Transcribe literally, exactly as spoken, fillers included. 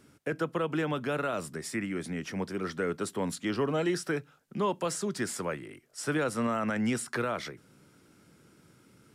Эта проблема гораздо серьезнее, чем утверждают эстонские журналисты, но по сути своей связана она не с кражей.